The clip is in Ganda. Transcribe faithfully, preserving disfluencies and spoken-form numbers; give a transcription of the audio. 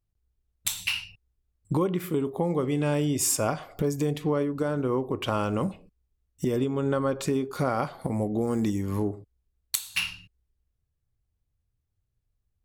Godfrey Lukongwa Binaisa, Pulezidenti wa Uganda owokutaano, yali munnamateeka omugundiivu.